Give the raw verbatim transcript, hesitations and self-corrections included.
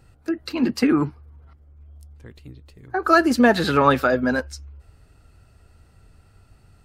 Thirteen to two. Thirteen to two. I'm glad these matches are only five minutes.